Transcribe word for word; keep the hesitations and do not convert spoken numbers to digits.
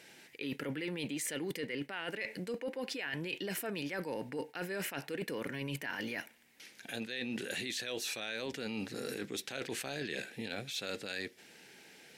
e i problemi di salute del padre, dopo pochi anni la famiglia Gobbo aveva fatto ritorno in Italia. And then his health failed and it was total failure, you know, so they